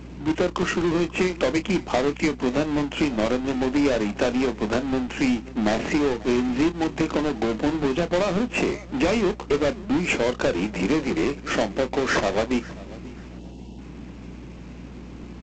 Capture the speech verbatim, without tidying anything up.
বিতর্ক শুরু হয়েছে, তবে কি ভারতীয় প্রধানমন্ত্রী নরেন্দ্র মোদী আর ইতালীয় প্রধানমন্ত্রী ম্যাসিও রেনজির মধ্যে কোনো গোপন বোঝাপড়া হয়েছে? যাই হোক, এবার দুই সরকারই ধীরে ধীরে সম্পর্ক স্বাভাবিক